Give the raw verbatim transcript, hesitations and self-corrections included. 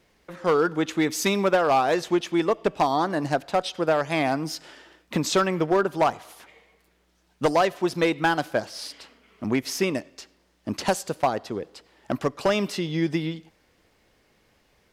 have heard, which we have seen with our eyes, which we looked upon and have touched with our hands, concerning the word of life. The life was made manifest, and we've seen it, and testify to it, and proclaim to you the